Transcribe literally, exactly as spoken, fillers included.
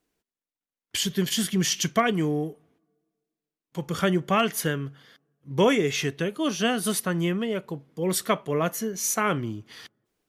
przy tym wszystkim szczypaniu, popychaniu palcem, boję się tego, że zostaniemy jako Polska, Polacy sami.